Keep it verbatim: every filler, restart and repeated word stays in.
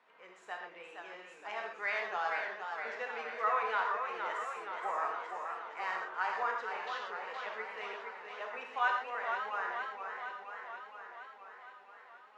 in seventy is I have a granddaughter who's going to be growing up in this world, and I want to make sure that everything that we fought for and won